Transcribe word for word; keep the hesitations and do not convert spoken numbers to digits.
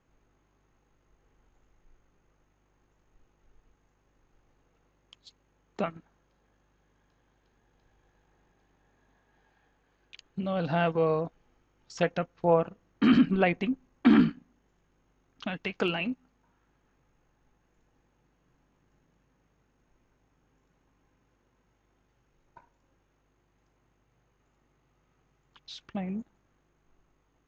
Done. Now I'll have a setup for lighting. I'll take a line. Spline.